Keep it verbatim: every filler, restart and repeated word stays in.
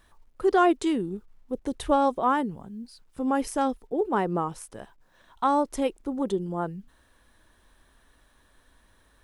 Could I do with the twelve iron ones for myself or my master? I'll take the wooden one."